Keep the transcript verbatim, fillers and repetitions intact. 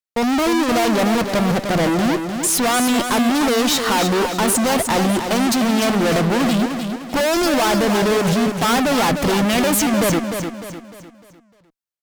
ಒಂಬೈನೂರ ಎಂಬತ್ತೊಂಬತ್ತರಲ್ಲಿ ಸ್ವಾಮಿ ಅಗ್ನಿವೇಶ್ ಹಾಗೂ ಅಸ್ಗರ್ ಅಲಿ ಎಂಜಿನಿಯರ್ ಒಡಗೂಡಿ ಕೋಮುವಾದ ವಿರೋಧಿ ಪಾದಯಾತ್ರೆ ನಡೆಸಿದ್ದರು.